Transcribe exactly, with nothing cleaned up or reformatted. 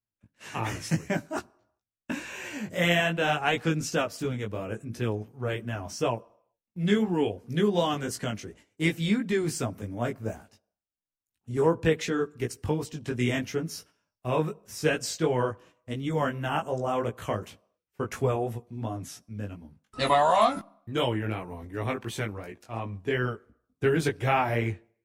honestly. And uh, I couldn't stop stewing about it until right now. So, new rule, new law in this country. If you do something like that, your picture gets posted to the entrance of said store, and you are not allowed a cart for twelve months minimum. Am I wrong? No, you're not wrong. You're one hundred percent right. Um, there, there is a guy